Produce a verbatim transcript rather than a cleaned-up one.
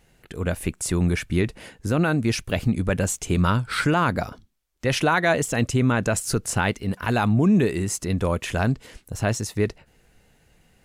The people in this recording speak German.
oder Fiktion gespielt, sondern wir sprechen über das Thema Schlager. Der Schlager ist ein Thema, das zurzeit in aller Munde ist in Deutschland. Das heißt, es wird